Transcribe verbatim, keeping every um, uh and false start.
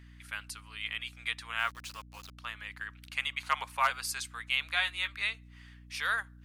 defensively, and he can get to an average level as a playmaker. Can he become a five assist per game guy in the N B A? Sure.